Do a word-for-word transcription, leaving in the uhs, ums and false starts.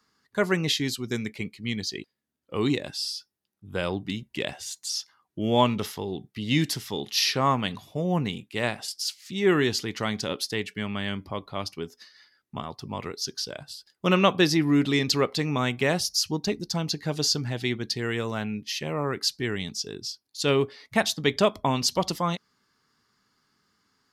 covering issues within the kink community. Oh yes, there'll be guests. Wonderful, beautiful, charming, horny guests, furiously trying to upstage me on my own podcast with mild to moderate success. When I'm not busy rudely interrupting my guests, we'll take the time to cover some heavy material and share our experiences. So catch The Big Top on Spotify,